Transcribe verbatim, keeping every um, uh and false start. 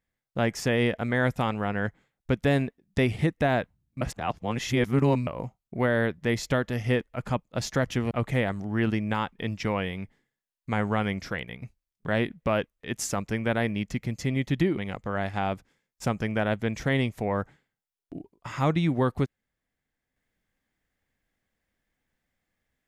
like say a marathon runner, but then they hit that where they start to hit a cup, a stretch of, okay, I'm really not enjoying my running training, right? But it's something that I need to continue to do, up, or I have something that I've been training for. How do you work with